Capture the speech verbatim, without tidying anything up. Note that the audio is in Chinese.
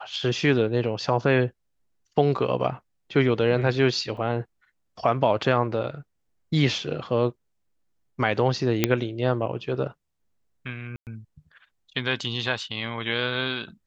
持续的那种消费风格吧。就有的人他嗯就喜欢环保这样的意识和买东西的一个理念吧，我觉得。嗯，现在经济下行，我觉得